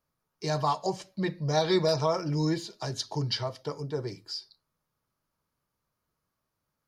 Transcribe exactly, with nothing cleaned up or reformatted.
Er war oft mit Meriwether Lewis als Kundschafter unterwegs.